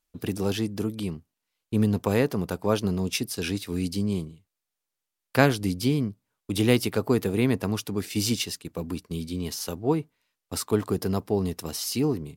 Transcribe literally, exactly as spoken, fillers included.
предложить другим. Именно поэтому так важно научиться жить в уединении. Каждый день уделяйте какое-то время тому, чтобы физически побыть наедине с собой, поскольку это наполнит вас силами